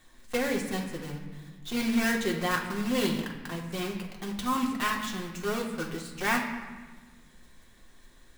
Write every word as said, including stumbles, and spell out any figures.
Very sensitive. She inherited that from me, I think, and Tom's action drove her distract